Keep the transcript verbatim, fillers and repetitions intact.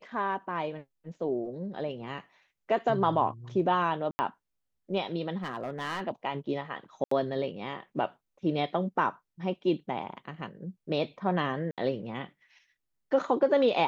ค่าไตมันสูงอะไรเงี้ยก็จะมาบอกที่บ้านว่าแบบเนี่ยมีปัญหาแล้วนะกับการกินอาหารคนอะไรเงี้ยแบบทีเนี้ยต้องปรับให้กินแต่อาหารเม็ดเท่านั้นอะไรเงี้ยก็เขาก็จะมีแอ